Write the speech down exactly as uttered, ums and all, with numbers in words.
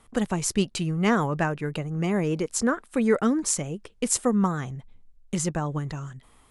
But if I speak to you now about your getting married, it's not for your own sake, it's for mine," Isabel went on.